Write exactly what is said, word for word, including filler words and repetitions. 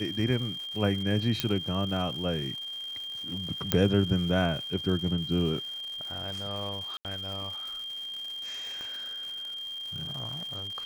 They, they didn't like Neji should have gone out like better than that if they're gonna do it. I know, I know. Oh,